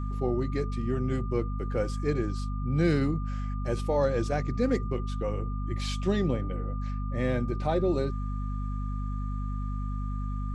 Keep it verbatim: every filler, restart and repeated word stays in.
before we get to your new book, because it is new as far as academic books go, extremely new. And the title is